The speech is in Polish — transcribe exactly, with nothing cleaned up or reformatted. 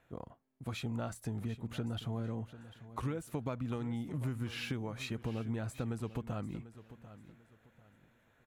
W osiemnastym wieku przed naszą erą Królestwo Babilonii wywyższyło się ponad miasta Mezopotamii.